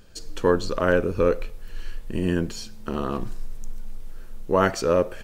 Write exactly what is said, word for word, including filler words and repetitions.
towards the eye of the hook and um, wax up